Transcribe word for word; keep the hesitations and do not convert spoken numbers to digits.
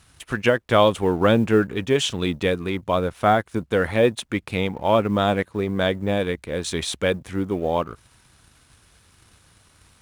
projectiles were rendered additionally deadly by the fact that their heads became automatically magnetic as they sped through the water.